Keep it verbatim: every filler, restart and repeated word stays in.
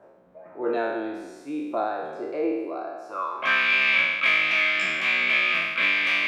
We're now doing C five to A flat, so